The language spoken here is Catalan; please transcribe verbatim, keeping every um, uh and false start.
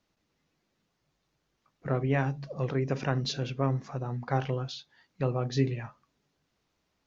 Però aviat el rei de França es va enfadar amb Carles i el va exiliar.